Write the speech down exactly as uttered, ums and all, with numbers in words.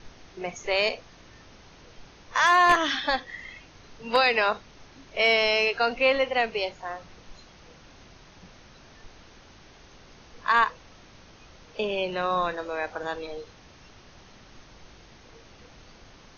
me sé... ¡Ah! Bueno, eh, ¿con qué letra empieza? Ah, eh, no, no me voy a acordar ni ahí.